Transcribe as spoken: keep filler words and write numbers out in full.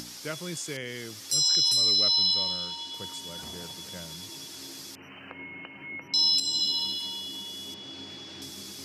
Definitely save. Let's get some other weapons on our quick select here if we can.